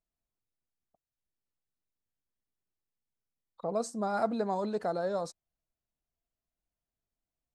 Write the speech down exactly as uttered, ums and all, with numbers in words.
خلاص، ما قبل ما اقول لك على ايه